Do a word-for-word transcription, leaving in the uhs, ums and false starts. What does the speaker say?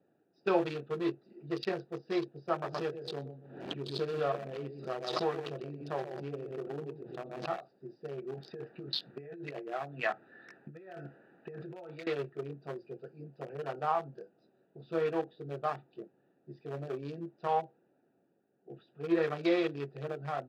står vi på nytt. Det känns precis på samma sätt som Josua med Israels folk hade intagit Jeriko och vunnit en fantastisk seger och sett Guds väldiga gärningar. Men det är inte bara Jeriko intar, vi ska inta hela landet. Och så är det också med backen. Vi ska vara med och inta och sprida evangeliet till hela den här